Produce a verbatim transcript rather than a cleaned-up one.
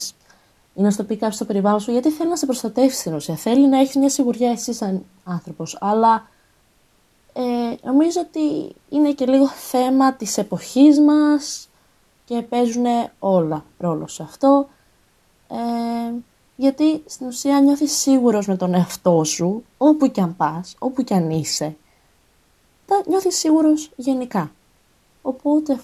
ή να στο πει κάποιος στο περιβάλλον σου, γιατί θέλει να σε προστατεύσει στην ουσία. Θέλει να έχεις μια σιγουριά εσύ σαν άνθρωπος. Αλλά ε, νομίζω ότι είναι και λίγο θέμα της εποχής μας και παίζουν όλα ρόλο σε αυτό. Ε, γιατί στην ουσία νιώθεις σίγουρος με τον εαυτό σου, όπου κι αν πας, όπου κι αν είσαι. Θα νιώθεις σίγουρος γενικά. Οπότε